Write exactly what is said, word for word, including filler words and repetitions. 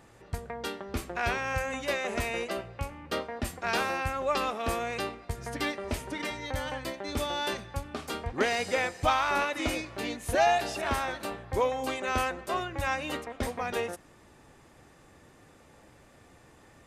Ah, yeah. Ah, boy. Stickity, stickity, boy. Reggae party in session, going on all night over the